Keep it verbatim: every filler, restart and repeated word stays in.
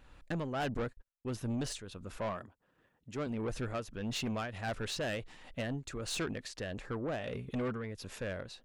Emma Ladbruk was the mistress of the farm. Jointly with her husband, she might have her say, and, to a certain extent, her way, in ordering its affairs.